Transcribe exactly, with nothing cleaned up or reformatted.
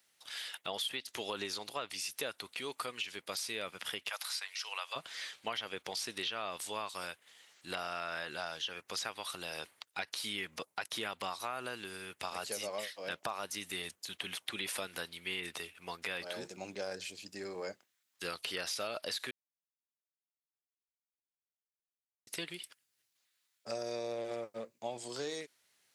Ensuite, pour les endroits à visiter à Tokyo, comme je vais passer à peu près quatre cinq jours là-bas, moi j'avais pensé déjà à voir euh, la, la, j'avais pensé à voir la Aki, Akihabara, là, le paradis, Akihabara, ouais. Le paradis des, de, de, de tous les fans d'anime, des mangas et ouais, tout. Des mangas, des jeux vidéo, ouais. Donc il y a ça. Est-ce que c'était lui? Euh, en vrai,